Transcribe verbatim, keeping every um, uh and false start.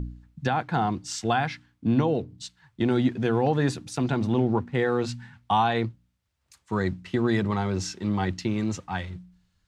dot com slash Knowles. You know, you, there are all these sometimes little repairs. I, for a period when I was in my teens, I